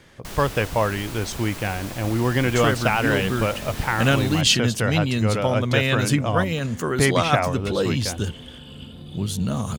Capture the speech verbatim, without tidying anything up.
birthday party this weekend, and we were going to do it on Saturday, Gilbert, but apparently my sister had to go to upon a the man as he um, ran for his life to the place that was not